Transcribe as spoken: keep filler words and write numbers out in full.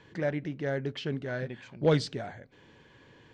Clarity क्या है, Dickson क्या है, वॉइस क्या है.